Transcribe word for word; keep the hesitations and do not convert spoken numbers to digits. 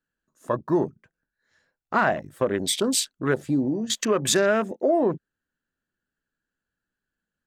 for good. I, for instance, refuse to observe all